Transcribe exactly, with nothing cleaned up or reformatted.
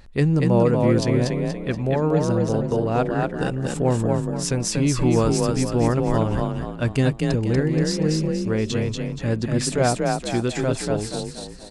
In the mode of using it, it more resembled the latter than the former, since he who was to be born upon it, again deliriously raging, had to be strapped to the trestles.